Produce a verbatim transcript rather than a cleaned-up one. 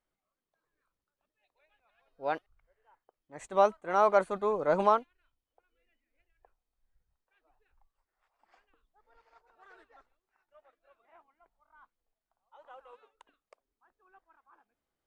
One. Next ball, Trinavakarsu to Rahman.